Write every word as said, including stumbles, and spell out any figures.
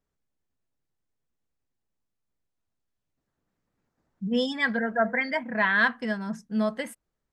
Dina, pero tú aprendes rápido, no, no te